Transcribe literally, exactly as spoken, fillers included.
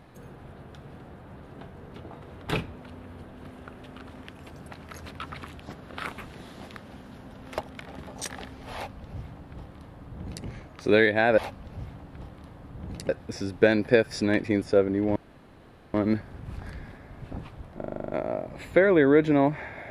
So there you have it. This is Ben Piff's nineteen seventy-one. Uh, fairly original.